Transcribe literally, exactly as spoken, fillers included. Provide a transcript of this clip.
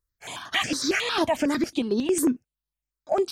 Ach ja, davon habe ich gelesen. Und